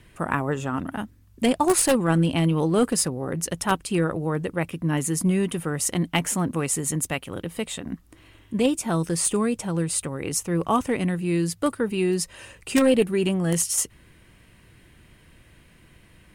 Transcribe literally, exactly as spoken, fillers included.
for our genre. They also run the annual Locus Awards, a top-tier award that recognizes new, diverse, and excellent voices in speculative fiction. They tell the storyteller's stories through author interviews, book reviews, curated reading lists,